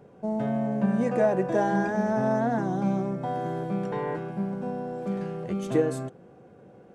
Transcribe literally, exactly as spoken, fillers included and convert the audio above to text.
You got it down. It's just